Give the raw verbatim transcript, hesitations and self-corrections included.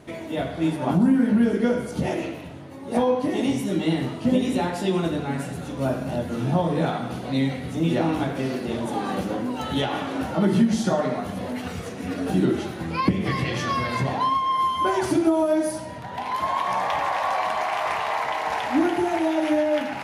Yeah, please watch. Really, really good. It's Kenny. Yeah, so Kenny. Kenny's the man. Kenny. Kenny's actually one of the nicest people I've ever met. Oh yeah. I mean, he's yeah. one of my favorite dancers ever. Yeah. I'm a huge Starting Line fan. Huge. Big Vacation fan as well. Make some noise. We're getting out of here.